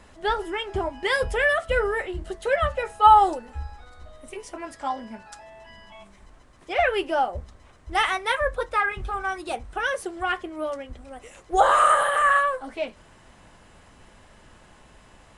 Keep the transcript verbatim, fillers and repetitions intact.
Bill's ringtone. Bill, turn off your turn off your phone. I think someone's calling him. There we go. Now, I never put that ringtone on again. Put on some rock and roll ringtone. Like, wow. Okay.